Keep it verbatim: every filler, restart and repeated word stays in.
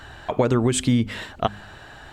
Whether whiskey uh,